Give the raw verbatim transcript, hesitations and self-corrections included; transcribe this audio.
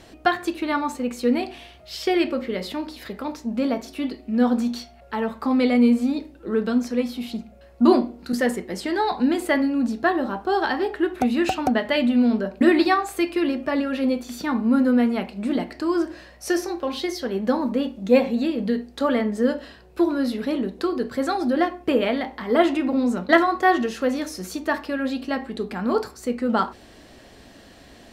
particulièrement sélectionné chez les populations qui fréquentent des latitudes nordiques, alors qu'en Mélanésie, le bain de soleil suffit. Bon, tout ça c'est passionnant, mais ça ne nous dit pas le rapport avec le plus vieux champ de bataille du monde. Le lien, c'est que les paléogénéticiens monomaniaques du lactose se sont penchés sur les dents des guerriers de Tollense pour mesurer le taux de présence de la P L à l'âge du bronze. L'avantage de choisir ce site archéologique là plutôt qu'un autre, c'est que bah...